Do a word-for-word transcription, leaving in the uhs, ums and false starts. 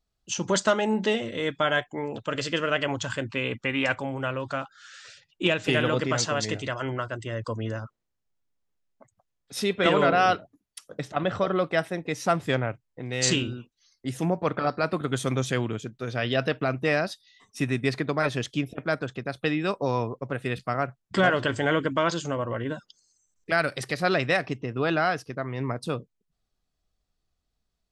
Supuestamente, eh, para, porque sí que es verdad que mucha gente pedía como una loca y al Sí, final lo luego que tiran pasaba es que comida. tiraban una cantidad de comida. Sí, pero bueno, Pero ahora está mejor lo que hacen que es sancionar. En sí, el Izumo por cada plato creo que son dos euros. Entonces ahí ya te planteas si te tienes que tomar esos quince platos que te has pedido o, o prefieres pagar. claro que al final lo que pagas es una barbaridad. Claro, es que esa es la idea, que te duela, es que también, macho.